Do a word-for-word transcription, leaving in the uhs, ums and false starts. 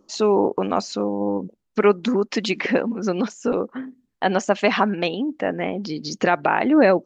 nosso, o nosso produto, digamos, o nosso, a nossa ferramenta, né, de, de trabalho é o